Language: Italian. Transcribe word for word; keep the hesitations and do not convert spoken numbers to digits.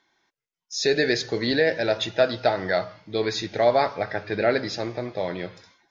Sede vescovile è la città di Tanga, dove si trova la cattedrale di Sant'Antonio.